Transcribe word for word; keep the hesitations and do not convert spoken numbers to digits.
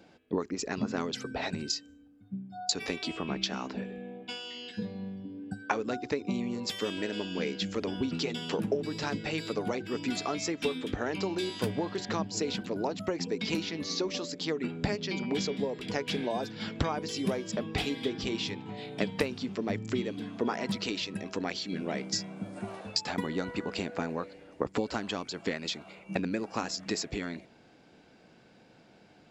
I work these endless hours for pennies. So thank you for my childhood. I would like to thank the unions for a minimum wage, for the weekend, for overtime pay, for the right to refuse unsafe work, for parental leave, for workers' compensation, for lunch breaks, vacations, social security, pensions, whistleblower protection laws, privacy rights, and paid vacation. And thank you for my freedom, for my education, and for my human rights. It's time where young people can't find work, where full-time jobs are vanishing, and the middle class is disappearing.